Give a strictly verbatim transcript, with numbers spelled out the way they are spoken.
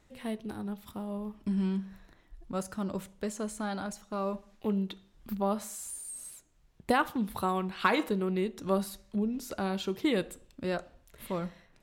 einer Frau. Mhm. Was kann oft besser sein als Frau? Und was dürfen Frauen heute noch nicht, was uns äh, schockiert? Ja, voll.